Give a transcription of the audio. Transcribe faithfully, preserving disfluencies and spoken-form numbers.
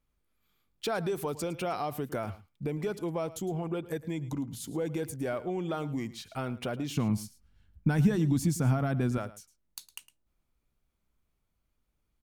Chad dey for Central Africa. Dem get over two hundred ethnic groups wey get their own language and traditions. Na here you go see Sahara Desert.